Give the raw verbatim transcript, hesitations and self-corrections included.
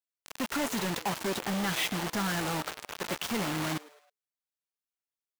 The President offered a national dialogue, but the killing went